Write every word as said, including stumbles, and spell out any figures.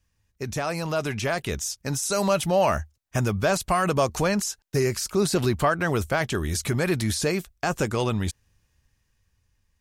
Italian leather jackets, and so much more. And the best part about Quince, they exclusively partner with factories committed to safe, ethical, and responsible